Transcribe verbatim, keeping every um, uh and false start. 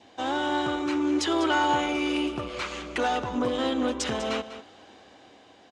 เท่าไรกลับเหมือนว่าเธอ